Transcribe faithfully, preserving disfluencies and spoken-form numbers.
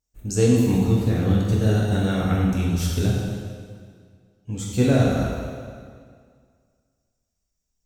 زي ما في مكتوب في العنوان كده انا عندي مشكلة مشكلة